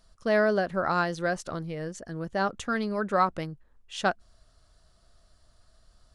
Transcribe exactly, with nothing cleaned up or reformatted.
Clara let her eyes rest on his, and without turning or dropping, shut